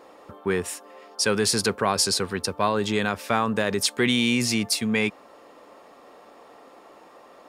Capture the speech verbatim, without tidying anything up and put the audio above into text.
with. So this is the process of retopology, and I've found that it's pretty easy to make